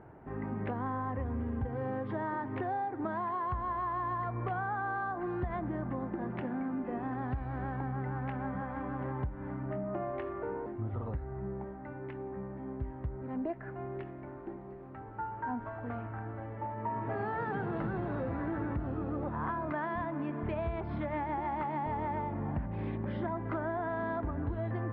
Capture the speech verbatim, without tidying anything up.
Барымды жасырма, бұл мәңгі бол қасымда. Мөлдір қалай? Мейрамбек, танысып қояйық.